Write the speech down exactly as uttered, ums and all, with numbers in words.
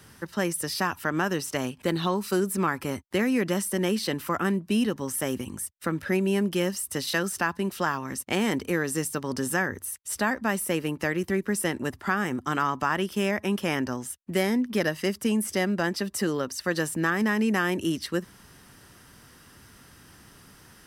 place to shop for Mother's Day than Whole Foods Market. They're your destination for unbeatable savings, from premium gifts to show-stopping flowers and irresistible desserts. Start by saving thirty-three percent with Prime on all body care and candles. Then get a fifteen-stem bunch of tulips for just nine ninety-nine each with